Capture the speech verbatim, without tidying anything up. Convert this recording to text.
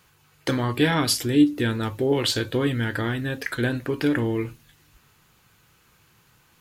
Tema kehast leiti anaboolse toimega ainet glenbuterool.